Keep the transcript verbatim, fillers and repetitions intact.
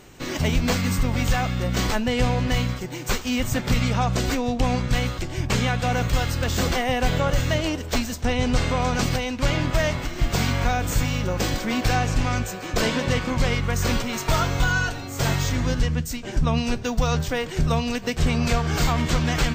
Eight million stories out there, and they all naked. City, it's a pity half of you won't make it. Me, I got a blood special ed, I got it made. Jesus playing LeBron, I'm playing Dwayne Wade. Three card CeeLo, three dice Monty. Labor Day parade, rest in peace, Bob Marley. Statue of Liberty, long live the World Trade, long live the King, yo. I'm from the